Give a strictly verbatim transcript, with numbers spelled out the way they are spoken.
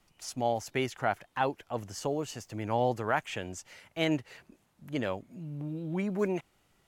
small spacecraft out of the solar system in all directions. And, you know, we wouldn't